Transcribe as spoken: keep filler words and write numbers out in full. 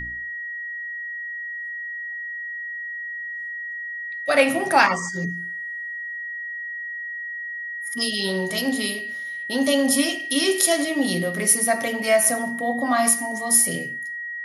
Porém com classe. Sim, entendi. Entendi e te admiro. Eu preciso aprender a ser um pouco mais como você.